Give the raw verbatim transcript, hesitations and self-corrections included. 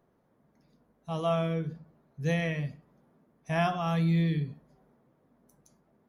Hello there, how are you?